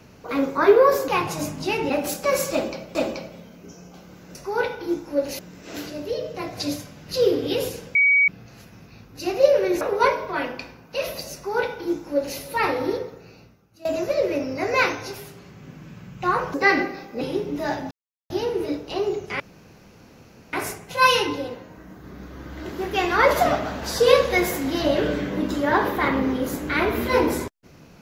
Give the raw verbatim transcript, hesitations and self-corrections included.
I'm almost catches Jedi. Let's test it. it. Score equals Jedi touches cheese. Jedi will score one point. If score equals five, Jedi will win the match. If Tom done, the game will end as try again. You can also share this game with your families and friends.